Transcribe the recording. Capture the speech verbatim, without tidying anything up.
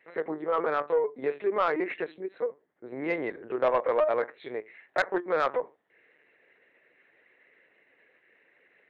se podíváme na to, jestli má ještě smysl změnit dodavatele elektřiny, tak pojďme na to.